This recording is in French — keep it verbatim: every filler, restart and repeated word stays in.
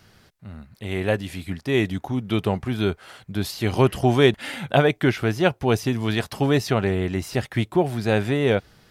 Et la difficulté est du coup d'autant plus de, de s'y retrouver. Avec Que Choisir, pour essayer de vous y retrouver sur les, les circuits courts, vous avez